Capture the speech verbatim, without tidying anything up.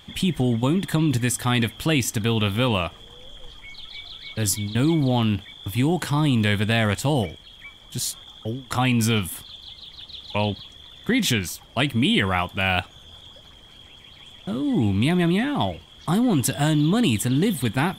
people won't come to this kind of place to build a villa. There's no one of your kind over there at all. Just all kinds of, well, creatures like me are out there. Oh, meow meow meow. I want to earn money to live with that